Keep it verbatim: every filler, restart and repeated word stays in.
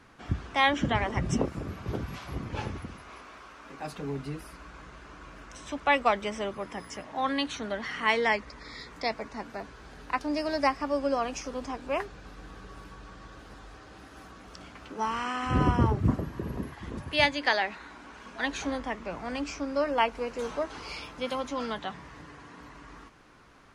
তেরোশো টাকা থাকছে। কাজটা গর্জিয়াস, সুপার গর্জিয়াসের উপর থাকছে, অনেক সুন্দর হাইলাইট টাইপের থাকবে। এখন যেগুলো দেখাবো ওগুলো অনেক সুন্দর থাকবে। ওয়াও, পেঁয়াজি কালার, অনেক সুন্দর থাকবে, অনেক সুন্দর লাইট ওয়েটের উপর। যেটা হচ্ছে ওড়নাটা,